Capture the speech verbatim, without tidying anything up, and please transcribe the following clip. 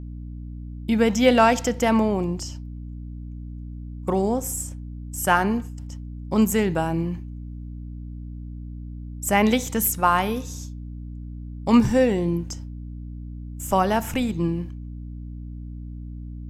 Über dir leuchtet der Mond, groß, sanft und silbern. Sein Licht ist weich, umhüllend, voller Frieden.